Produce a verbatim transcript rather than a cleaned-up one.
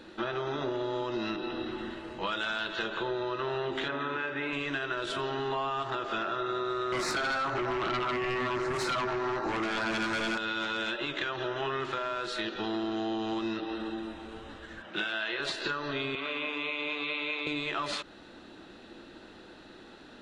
ولا تكونوا كالذين نسوا الله فأنساهم أنفسهم أولئك هم الفاسقون لا يستوي